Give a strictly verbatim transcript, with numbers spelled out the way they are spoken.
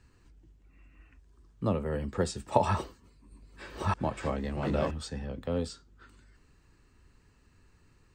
Not a very impressive pile. Might try again one day, we'll see how it goes.